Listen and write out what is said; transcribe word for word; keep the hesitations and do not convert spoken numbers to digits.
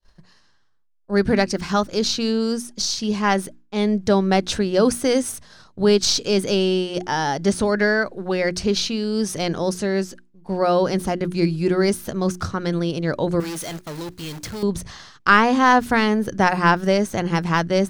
reproductive health issues. She has endometriosis, which is a uh, disorder where tissues and ulcers grow inside of your uterus, most commonly in your ovaries and fallopian tubes. I have friends that have this and have had this,